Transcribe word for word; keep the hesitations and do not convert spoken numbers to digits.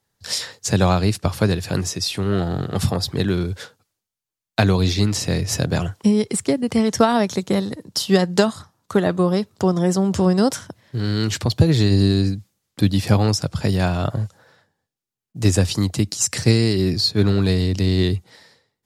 Ça leur arrive parfois d'aller faire une session en, en France, mais le, à l'origine, c'est, c'est à Berlin. Et est-ce qu'il y a des territoires avec lesquels tu adores collaborer pour une raison ou pour une autre ? Hum, je pense pas que j'ai de différence. Après, il y a des affinités qui se créent et selon les, les,